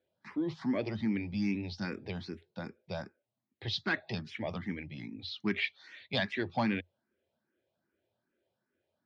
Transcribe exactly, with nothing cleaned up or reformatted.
proof from other human beings that there's a, that that perspectives from other human beings, which, yeah, to your point,